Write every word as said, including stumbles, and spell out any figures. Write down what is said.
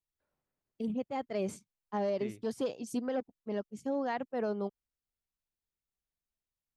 El G T A tres, a ver, Sí. yo sí, sí me lo, me lo quise jugar, pero no,